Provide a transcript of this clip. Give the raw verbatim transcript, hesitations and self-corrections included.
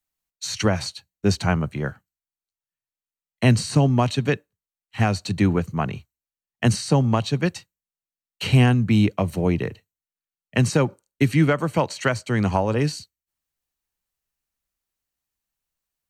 stressed this time of year. And so much of it has to do with money. And so much of it can be avoided. And so if you've ever felt stressed during the holidays,